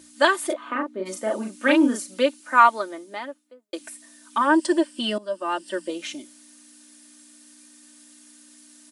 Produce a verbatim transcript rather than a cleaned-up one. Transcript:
Thus it happens that we bring this big problem in metaphysics onto the field of observation.